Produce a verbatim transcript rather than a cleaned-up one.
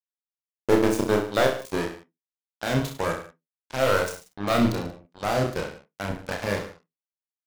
They visited Leipzig, Antwerp, Paris, London, Leiden, and The Hague.